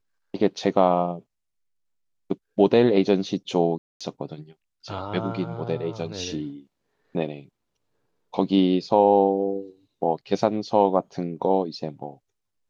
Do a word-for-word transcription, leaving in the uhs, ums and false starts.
이게 제가 그 모델 에이전시 쪽 있었거든요. 이제 외국인 모델 아, 네네. 에이전시, 네네. 거기서 뭐 계산서 같은 거 이제 뭐